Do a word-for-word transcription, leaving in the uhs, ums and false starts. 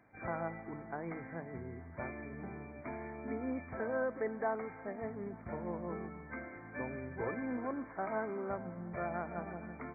ทางอุ่นไอให้กันมีเธอเป็นดังแสงทองส่งบนหนทางลำบาก